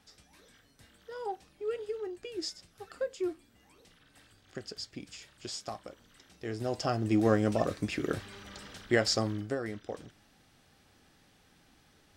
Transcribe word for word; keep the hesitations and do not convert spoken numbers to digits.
No, you inhuman beast! How could you? Princess Peach, just stop it. There's no time to be worrying about our computer. We have some very important